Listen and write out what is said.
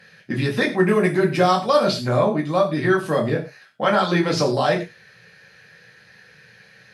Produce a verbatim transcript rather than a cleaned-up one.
If you think we're doing a good job, let us know. We'd love to hear from you. Why not leave us a like?